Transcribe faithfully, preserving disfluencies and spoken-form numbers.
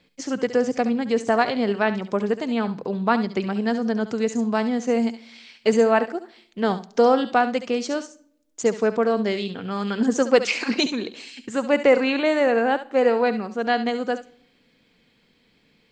Disfruté todo ese camino, yo estaba en el baño, por suerte tenía un, un baño, ¿te imaginas donde no tuviese un baño ese, ese barco? No, todo el pan de quechos se fue por donde vino, no, no, no, eso fue terrible, eso fue terrible de verdad, pero bueno, son anécdotas